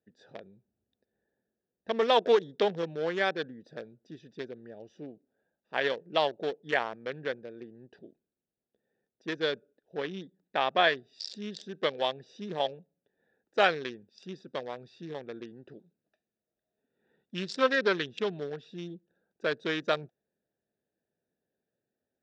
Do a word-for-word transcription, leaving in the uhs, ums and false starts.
旅程。他们绕过以东和摩押的旅程，继续接着描述，还有绕过亚扪人的领土，接着回忆打败西施本王西宏，占领西施本王西宏的领土。以色列的领袖摩西在这一章